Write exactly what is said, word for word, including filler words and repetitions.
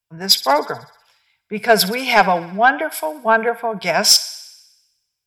on this program, because we have a wonderful, wonderful guest